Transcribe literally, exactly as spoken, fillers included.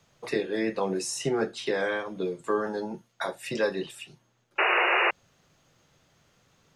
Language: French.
Enterré dans le cimetière de Vernon à Philadelphie.